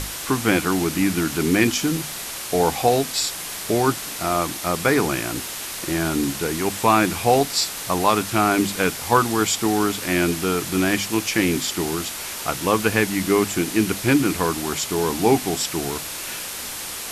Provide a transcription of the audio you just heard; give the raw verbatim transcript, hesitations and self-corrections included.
preventer with either Dimension or Holtz or uh, uh, Balan. And uh, you'll find Holtz a lot of times at hardware stores and the, the national chain stores. I'd love to have you go to an independent hardware store, a local store.